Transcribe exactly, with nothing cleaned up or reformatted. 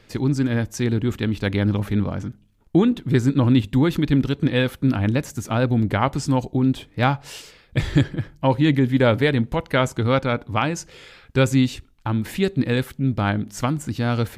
Wenn ich Unsinn erzähle, dürft ihr mich da gerne darauf hinweisen. Und wir sind noch nicht durch mit dem dritten elften Ein letztes Album gab es noch und ja, auch hier gilt wieder, wer den Podcast gehört hat, weiß, dass ich am vierten elften beim zwanzig Jahre